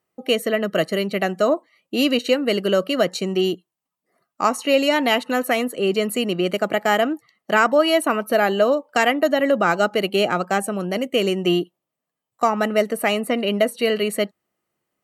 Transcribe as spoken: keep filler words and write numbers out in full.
కేసులను ప్రచురించడంతో ఈ విషయం వెలుగులోకి వచ్చింది. ఆస్ట్రేలియా నేషనల్ సైన్స్ ఏజెన్సీ నివేదిక ప్రకారం రాబోయే సంవత్సరాల్లో కరెంటు ధరలు బాగా పెరిగే అవకాశం ఉందని తేలింది. Commonwealth science and industrial research